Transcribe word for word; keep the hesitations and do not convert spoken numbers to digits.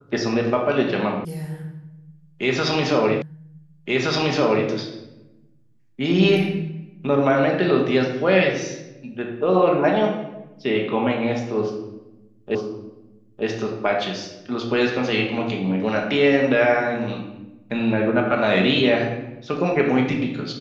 que son de papa, les llamamos. Ya. Esos son mis favoritos. Esos son mis favoritos. Y normalmente los días jueves de todo el año se comen estos, estos, estos paches. Los puedes conseguir como que en alguna tienda, en, en alguna panadería. Son como que muy típicos.